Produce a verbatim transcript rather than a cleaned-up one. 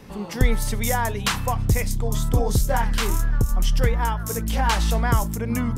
From dreams to reality, fuck Tesco store stacking. I'm straight out for the cash, I'm out for the new